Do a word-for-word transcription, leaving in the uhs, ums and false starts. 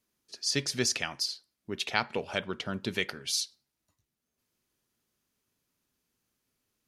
six viscounts, which capital had returned to vicars.